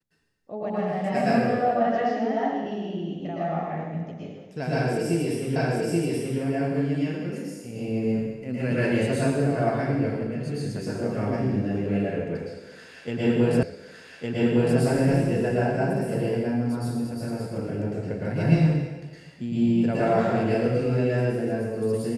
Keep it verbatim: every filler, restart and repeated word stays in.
O bueno, estaré por otra ciudad y, y trabajo al mismo tiempo. Claro, sí, sí, es que yo, sí, sí, es que yo viajo el miércoles, eh, en realidad yo salgo de trabajar y viajo el miércoles, empiezo a trabajar y me voy al aeropuerto. El vuelo, el vuelo sale a las diez de la tarde, estaría llegando más o menos a las cuatro de la tarde a Cartagena. Y trabajaría el otro día desde las doce